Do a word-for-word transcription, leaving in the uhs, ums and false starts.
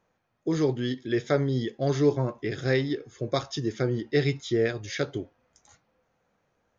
Aujourd'hui, les familles Anjorin et Reille font partie des familles héritières du château.